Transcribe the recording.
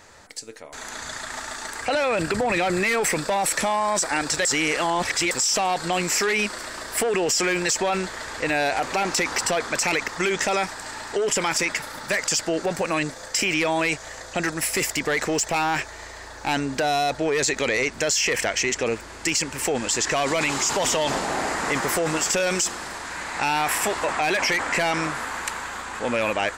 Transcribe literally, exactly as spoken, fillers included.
To the car. Hello and good morning, I'm Neil from Bath Cars, and today we are the Saab nine three, four-door saloon, this one, in an Atlantic type metallic blue colour, automatic, Vector Sport one point nine T D I, one hundred fifty brake horsepower, and uh, boy has it got it, it does shift actually, it's got a decent performance, this car, running spot on in performance terms. Uh, full, uh, electric, um, what am I on about?